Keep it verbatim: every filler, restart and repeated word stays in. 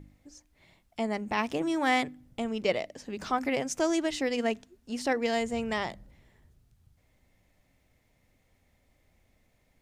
And then back in we went, and we did it. So we conquered it, and slowly but surely, like, you start realizing that